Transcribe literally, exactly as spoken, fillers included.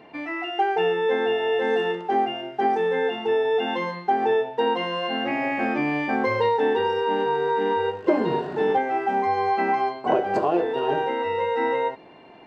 Quite tired now.